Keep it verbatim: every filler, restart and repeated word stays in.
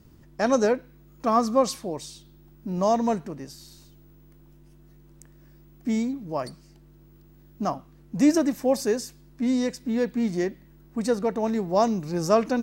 another transverse force normal to this P y. Now, these are the forces P x, P y, P z which has got only one resultant